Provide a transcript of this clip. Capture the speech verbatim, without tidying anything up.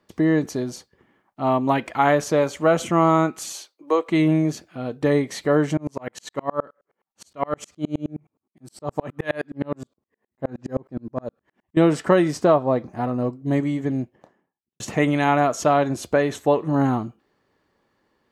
experiences, um, like I S S restaurants, bookings, uh, day excursions like star, star skiing and stuff like that. You know, just kind of joking, but you know, just crazy stuff like, I don't know, maybe even just hanging out outside in space, floating around.